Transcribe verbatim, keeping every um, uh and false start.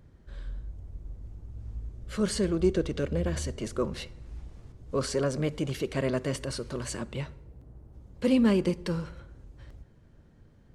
Forse l'udito ti tornerà se ti sgonfi. O se la smetti di ficcare la testa sotto la sabbia. Prima hai detto